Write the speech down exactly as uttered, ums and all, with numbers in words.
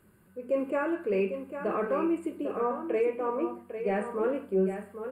We can calculate the atomicity of triatomic gas molecules